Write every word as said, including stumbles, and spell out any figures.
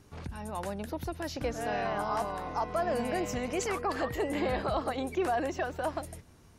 아유, 어머님 섭섭하시겠어요. 네, 아, 아빠는 은근 즐기실 것 같은데요. 인기 많으셔서.